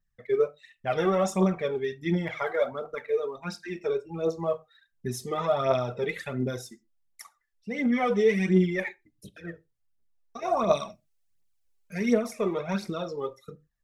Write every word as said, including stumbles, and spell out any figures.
كده. يعني أنا مثلًا كان بيدّيني حاجة مادة كده ما لهاش أي تلاتين لازمة، اسمها تاريخ هندسي، تلاقيه بيقعد يهري يحكي آه، هي أصلًا ما لهاش لازمة تخ